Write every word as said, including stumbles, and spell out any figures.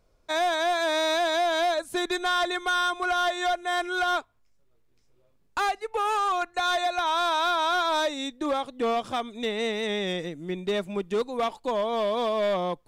Seydina Limaamu Laay yoneen la aji boo daaya laay du wax joo xam ne mindeef mu jóg wax ko